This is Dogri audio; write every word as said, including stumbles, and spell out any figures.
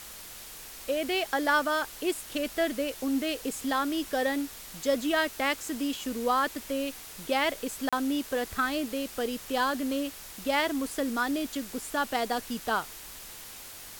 एह्‌दे अलावा इस खेतर दे उं'दे इस्लामीकरण, जजिया टैक्स दी शुरुआत ते गैर इस्लामी प्रथाएं दे परित्याग ने गैर मुसलमानें च गुस्सा पैदा कीता।